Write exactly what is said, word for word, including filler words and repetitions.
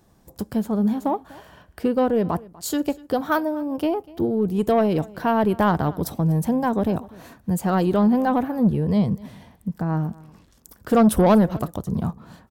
어떻게 해서든 해서 그거를 맞추게끔 하는 게 또 리더의 역할이다라고 저는 생각을 해요. 근데 제가 이런 생각을 하는 이유는 그러니까 그런 조언을 받았거든요.